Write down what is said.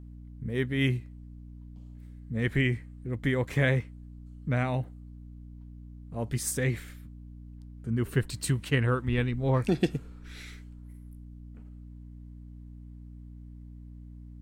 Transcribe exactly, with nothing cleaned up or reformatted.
Maybe, maybe it'll be okay now. I'll be safe. The new fifty-two can't hurt me anymore.